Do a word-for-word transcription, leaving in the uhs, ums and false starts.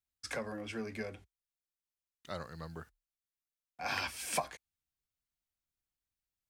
cover. It was really good. I don't remember. Ah, fuck.